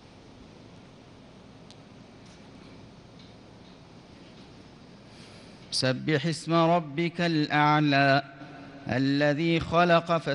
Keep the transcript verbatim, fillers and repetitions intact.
سبح اسم ربك الأعلى الذي خلق